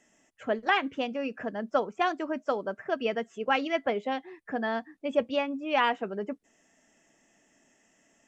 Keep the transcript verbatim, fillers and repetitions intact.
纯烂片，就可能走向就会走的特别的奇怪，因为本身可能那些编剧啊什么的就